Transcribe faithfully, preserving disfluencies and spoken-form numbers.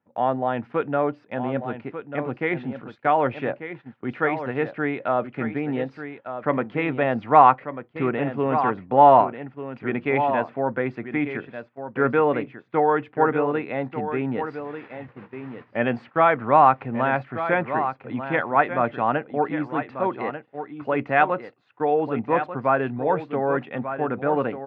online footnotes and the implica footnotes implications and the impl for scholarship. Implications for we trace scholarship. the history of we convenience history of from, a convenience rock from a caveman's rock to an influencer's blog. An influencer's Communication blog. has four basic features: four durability, basic features. storage, portability, durability, and, storage, convenience. portability and convenience. An inscribed rock can and last for centuries, but you can't write much on it or easily tote it. Clay tablets, scrolls, and books provided more storage and portability.